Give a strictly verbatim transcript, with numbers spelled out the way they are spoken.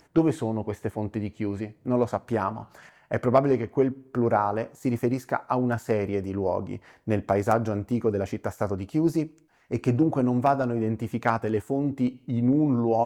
Dove sono queste fonti di chiusi? Non lo sappiamo. È probabile che quel plurale si riferisca a una serie di luoghi nel paesaggio antico della città-stato di Chiusi e che dunque non vadano identificate le fonti in un luogo